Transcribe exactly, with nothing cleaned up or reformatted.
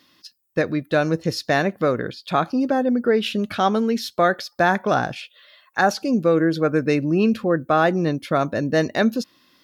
that we've done with Hispanic voters, talking about immigration commonly sparks backlash. Asking voters whether they lean toward Biden and Trump and then emphasize